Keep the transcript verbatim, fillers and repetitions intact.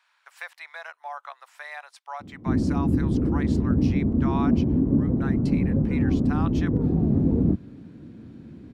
The fifty minute mark on the fan. It's brought to you by South Hills Chrysler Jeep Dodge, Route nineteen in Peters Township.